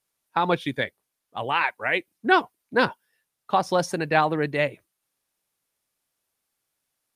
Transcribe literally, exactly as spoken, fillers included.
How much do you think? A lot, right? No, no. Costs less than a dollar a day.